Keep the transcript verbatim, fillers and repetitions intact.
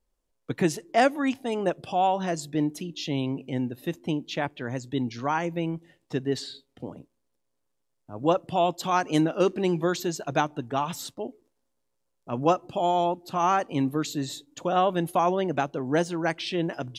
Because everything that Paul has been teaching in the fifteenth chapter has been driving to this point. Uh, what Paul taught in the opening verses about the gospel, uh, what Paul taught in verses twelve and following about the resurrection of